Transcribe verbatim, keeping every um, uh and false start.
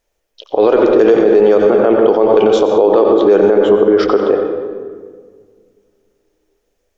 Алар бит әле мәдәниятны һәм туган телне саклауда үзләреннән зур өлеш кертә.